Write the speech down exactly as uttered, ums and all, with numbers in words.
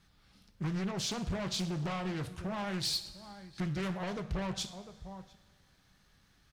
And you know, some parts of the body of Christ condemn other parts